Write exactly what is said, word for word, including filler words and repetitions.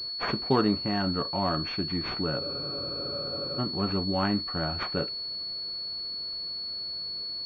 supporting hand or arm should you slip. It was a wine press that